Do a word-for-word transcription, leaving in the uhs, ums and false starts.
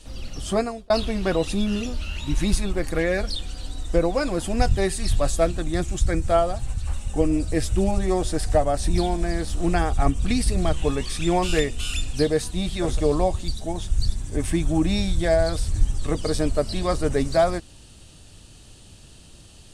Suena un tanto inverosímil, difícil de creer, pero bueno, es una tesis bastante bien sustentada, con estudios, excavaciones, una amplísima colección de, de vestigios geológicos, eh, figurillas representativas de deidades.